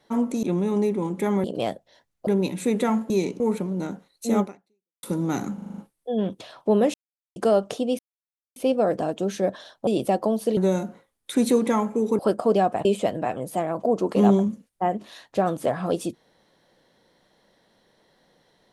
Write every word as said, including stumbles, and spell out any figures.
当地有没有那种专门里面或者免税账户什么的，先要把存满。嗯，我们是一个 KiwiSaver 的，就是自己在公司里的退休账户会会扣掉百可以选的百分之三，然后雇主给到百分之三这样子，然后一起。